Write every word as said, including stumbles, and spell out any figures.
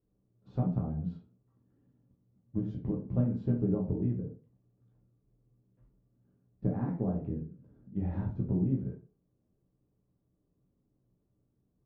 sometimes we just plain and simply don't believe it. To act like it, you have to believe it.